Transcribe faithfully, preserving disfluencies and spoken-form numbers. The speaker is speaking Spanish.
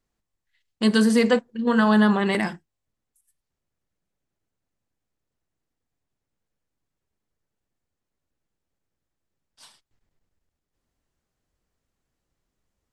Entonces siento que es una buena manera.